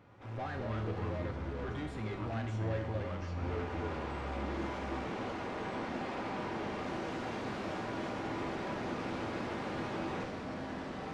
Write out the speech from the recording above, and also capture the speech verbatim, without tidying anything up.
Fine line with the water, producing a blinding white light.